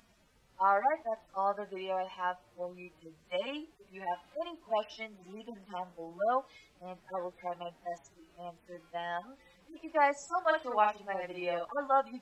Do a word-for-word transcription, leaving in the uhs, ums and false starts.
Alright, that's all the video I have for you today. If you have any questions, leave them down below, and I will try my best to answer them. Thank you guys so much for watching my video. I love you